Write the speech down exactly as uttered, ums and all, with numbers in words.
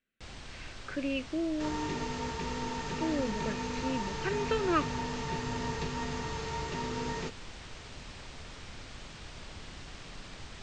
그리고 또 뭐가 있지? 뭐 환전하고